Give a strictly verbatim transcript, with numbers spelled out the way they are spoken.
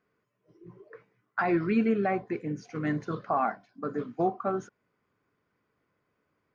I really like the instrumental part, but the vocals